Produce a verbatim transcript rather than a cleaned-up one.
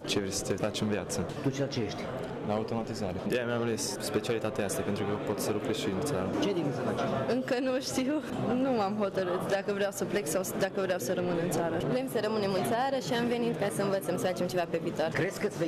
Ce vrei să te faci în viață? Tu ceea ce ești? La automatizare. De-aia mi-am ales specialitatea asta, pentru că pot să lucrez și în țară. Ce din să faci? Încă nu știu. Nu m-am hotărât dacă vreau să plec sau dacă vreau să rămân în țară. Vrem să rămânem în țară și am venit ca să învățăm să facem ceva pe viitor. Crezi că